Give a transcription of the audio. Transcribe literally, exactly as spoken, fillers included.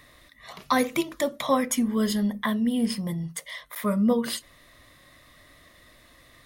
I think the party was an amusement for most